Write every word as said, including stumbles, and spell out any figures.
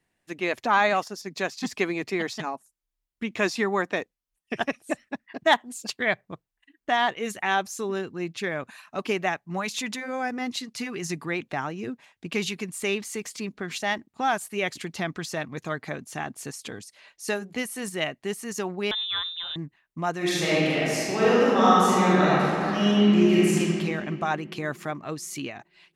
the gift. I also suggest just giving it to yourself because you're worth it. That's, that's true. That is absolutely true. Okay, that Moisture Duo I mentioned too is a great value because you can save sixteen percent plus the extra ten percent with our code Sad Sisters. So this is it. This is a win. Mother's Day gift. Spoil the moms in your life with clean vegan skincare and body care from Osea.